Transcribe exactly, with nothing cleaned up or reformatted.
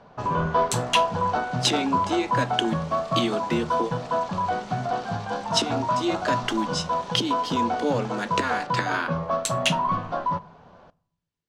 Ceng tye ka tuc i odiko. Ceng tye ka tuc ki i kin pol matar tar.